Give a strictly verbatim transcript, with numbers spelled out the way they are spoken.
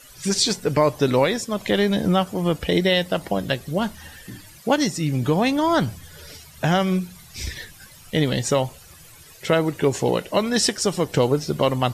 Is this just about the lawyers not getting enough of a payday at that point? Like, what? What is even going on? Um. Anyway, so try would go forward. On the sixth of October, it's about a month